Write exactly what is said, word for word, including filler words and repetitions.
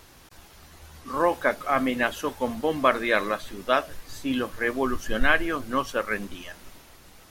Roca amenazó con bombardear la ciudad si los revolucionarios no se rendían.